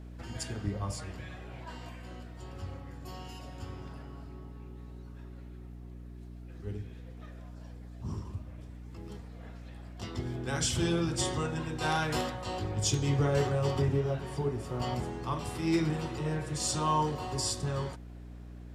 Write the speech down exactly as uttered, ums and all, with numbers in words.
It's gonna be awesome. Ready? Nashville, it's running tonight. It should be right around, baby, like a forty-five. I'm feeling every song this town.